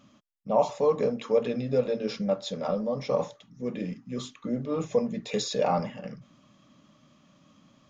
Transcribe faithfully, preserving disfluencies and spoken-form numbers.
Nachfolger im Tor der niederländischen Nationalmannschaft wurde Just Göbel von Vitesse Arnhem.